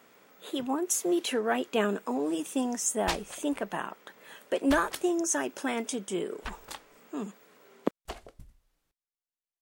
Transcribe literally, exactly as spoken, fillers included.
He wants me to write down only things that I think about, but not things I plan to do. Hmm.